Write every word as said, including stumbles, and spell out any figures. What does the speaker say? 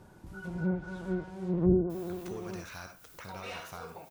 พูดมาเถอะครับทางเราอยากฟัง